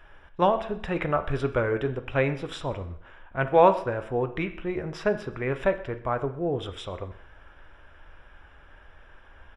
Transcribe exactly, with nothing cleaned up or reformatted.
Lot had taken up his abode in the plains of Sodom, and was therefore deeply and sensibly affected by the wars of Sodom.